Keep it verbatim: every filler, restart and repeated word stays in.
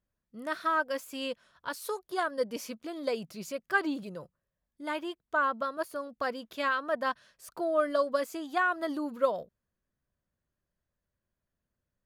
ꯅꯍꯥꯛ ꯑꯁꯤ ꯑꯁꯨꯛ ꯌꯥꯝꯅ ꯗꯤꯁꯤꯄ꯭ꯂꯤꯟ ꯂꯩꯇ꯭ꯔꯤꯁꯦ ꯀꯔꯤꯒꯤꯅꯣ? ꯂꯥꯏꯔꯤꯛ ꯄꯥꯕ ꯑꯃꯁꯨꯡ ꯄꯔꯤꯈ꯭ꯌꯥ ꯑꯃꯗ ꯁ꯭ꯀꯣꯔ ꯂꯧꯕ ꯑꯁꯤ ꯌꯥꯝꯅ ꯂꯨꯕ꯭ꯔꯣ?